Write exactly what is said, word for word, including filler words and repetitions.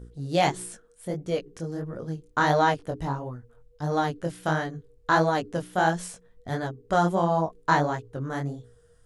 "Yes," said Dick deliberately. "I like the power. I like the fun. I like the fuss. And above all, I like the money."